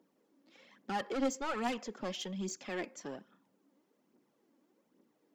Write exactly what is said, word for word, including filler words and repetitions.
But it is not right to question his character.